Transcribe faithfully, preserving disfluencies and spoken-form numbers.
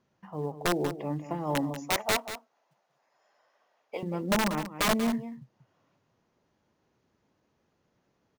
هو قوة عنفها ومصرها. المجموعة الثانية